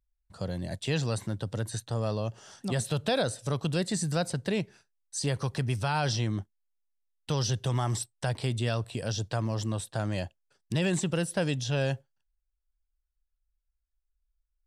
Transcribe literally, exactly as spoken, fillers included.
korene. A tiež vlastne to precestovalo. No. Ja to teraz, v roku dvetisícdvadsaťtri, si ako keby vážim to, že to mám z takej diaľky a že tá možnosť tam je. Neviem si predstaviť, že